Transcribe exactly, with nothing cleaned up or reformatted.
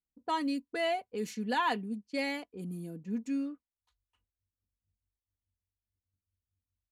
Òtítọ́ ni pé èṣùláàlú jẹ́ ènìyàn dúdú.